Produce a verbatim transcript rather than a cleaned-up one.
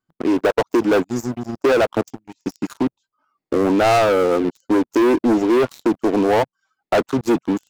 et d'apporter de la visibilité à la pratique du sissi foot, on a euh, souhaité ouvrir ce tournoi à toutes et tous,